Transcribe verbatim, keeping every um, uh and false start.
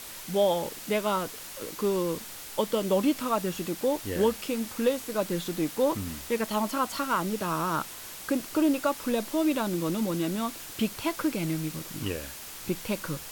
뭐 내가 그 어떤 놀이터가 될 수도 있고 예. 워킹 플레이스가 될 수도 있고 음. 그러니까 자동차가 차가 아니다. 그, 그러니까 플랫폼이라는 거는 뭐냐면 빅테크 개념이거든요. 예. 빅테크.